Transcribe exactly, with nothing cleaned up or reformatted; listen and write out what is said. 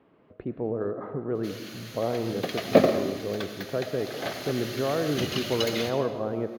people are really buying this system and enjoying it. So I'd say the majority of the people right now are buying it